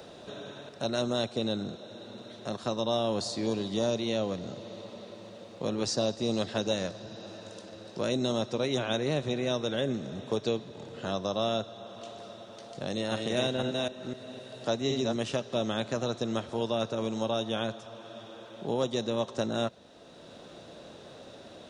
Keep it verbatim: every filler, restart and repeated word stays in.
الأماكن الخضراء والسيول الجارية والبساتين والحدائق، وإنما تريح عليها في رياض العلم، كتب، محاضرات. يعني أحيانا قد يجد مشقة مع كثرة المحفوظات أو المراجعات، ووجد وقتا آخر